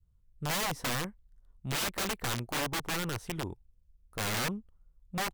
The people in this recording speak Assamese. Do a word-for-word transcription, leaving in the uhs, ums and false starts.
নাই ছাৰ, মই কালি কাম কৰিব পৰা নাছিলোঁ কাৰণ